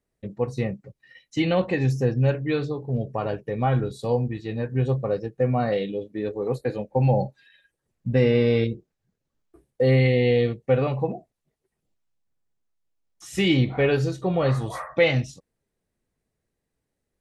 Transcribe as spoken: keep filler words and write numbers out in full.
cien por ciento. Sino que si usted es nervioso como para el tema de los zombies y es nervioso para ese tema de los videojuegos que son como de, eh, perdón, ¿cómo? Sí, pero eso es como de suspenso.